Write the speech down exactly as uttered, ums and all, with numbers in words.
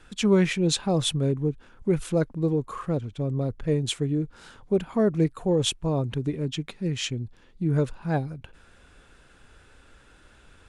situation as housemaid would reflect little credit on my pains for you, would hardly correspond to the education you have had."